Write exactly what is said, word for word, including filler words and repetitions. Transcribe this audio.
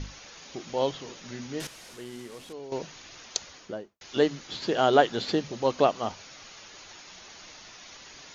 football, so we miss. We also like like, uh, like the same football club lah.